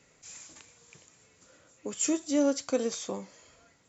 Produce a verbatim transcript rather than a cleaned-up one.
учусь делать колесо